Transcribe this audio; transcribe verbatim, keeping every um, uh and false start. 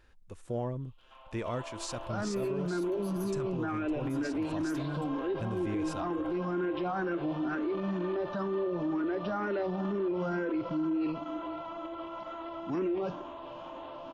the Forum, the Arch of Septim Severus, the Temple of Antonius and Faustina, and the Via Sacra.